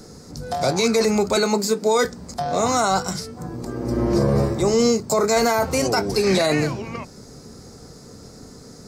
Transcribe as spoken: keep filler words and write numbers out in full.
Gagi, ang galing mo pala mag-support. Oo nga. Yung core nga natin, takting yan.